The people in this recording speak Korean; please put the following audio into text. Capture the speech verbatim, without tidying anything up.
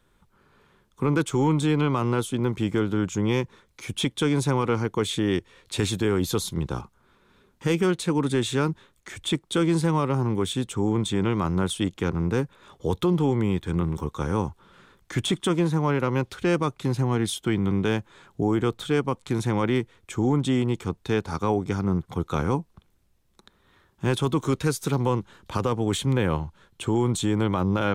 그런데 좋은 지인을 만날 수 있는 비결들 중에 규칙적인 생활을 할 것이 제시되어 있었습니다. 해결책으로 제시한 규칙적인 생활을 하는 것이 좋은 지인을 만날 수 있게 하는데 어떤 도움이 되는 걸까요? 규칙적인 생활이라면 틀에 박힌 생활일 수도 있는데 오히려 틀에 박힌 생활이 좋은 지인이 곁에 다가오게 하는 걸까요? 네, 저도 그 테스트를 한번 받아보고 싶네요. 좋은 지인을 만날